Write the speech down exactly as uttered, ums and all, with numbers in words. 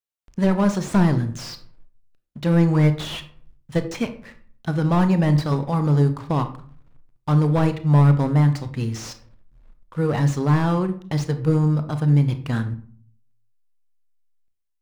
There was a silence, during which the tick of the monumental ormolu clock on the white marble mantelpiece grew as loud as the boom of a minute gun.